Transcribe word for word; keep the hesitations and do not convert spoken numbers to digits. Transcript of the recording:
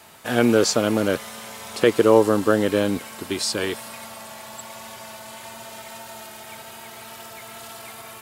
end this, and I'm going to take it over and bring it in to be safe.